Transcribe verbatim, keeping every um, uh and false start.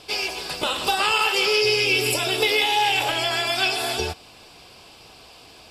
My body's telling me